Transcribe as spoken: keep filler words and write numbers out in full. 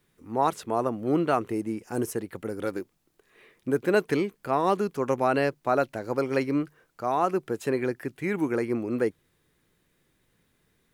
March மாதம் மூன்றாம் தேதி அனுசரிக்கப்படுகிறது. இந்த தினத்தில் காது தொடர்பான பல தகவல்களையும் காது பிரச்சனைகளுக்கு தீர்வுகளையும் முன்வை